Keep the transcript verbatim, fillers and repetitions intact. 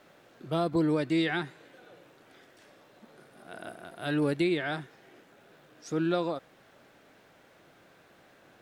باب الوديعة. الوديعة في اللغة